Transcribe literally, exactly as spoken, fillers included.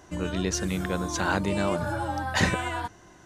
relation इन गर्न चाहदिन भने